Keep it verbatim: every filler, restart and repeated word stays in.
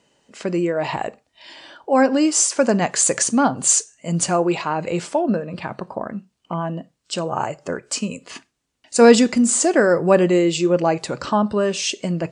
for the year ahead, or at least for the next six months until we have a full moon in Capricorn on July thirteenth. So as you consider what it is you would like to accomplish in the